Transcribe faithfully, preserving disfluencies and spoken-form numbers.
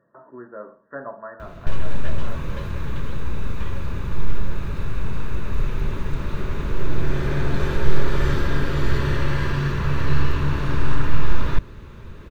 who is a friend of mine. Uh, I met her.